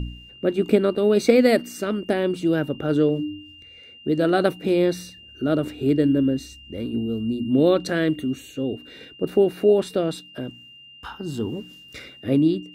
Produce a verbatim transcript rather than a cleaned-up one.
But you cannot always say that. Sometimes you have a puzzle with a lot of pairs, a lot of hidden numbers, then you will need more time to solve. But for four stars a puzzle, I need